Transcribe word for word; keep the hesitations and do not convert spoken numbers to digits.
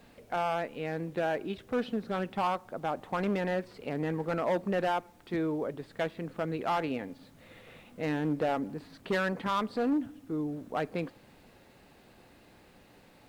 Uh, and uh, each person is going to talk about twenty minutes, and then we're going to open it up to a discussion from the audience. And um, this is Karen Thompson, who I think